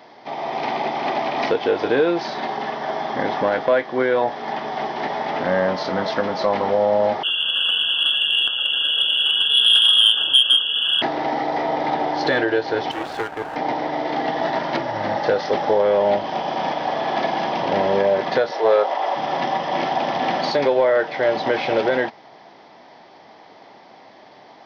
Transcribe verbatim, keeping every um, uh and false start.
such as it is. Here's my bike wheel, and some instruments on the wall. Standard S S G circuit. Tesla coil. A Tesla single wire transmission of energy.